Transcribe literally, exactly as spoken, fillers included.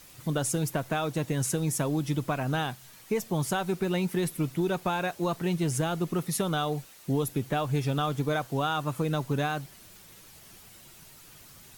Fundação Estatal de Atenção em Saúde do Paraná, responsável pela infraestrutura para o aprendizado profissional. O Hospital Regional de Guarapuava foi inaugurado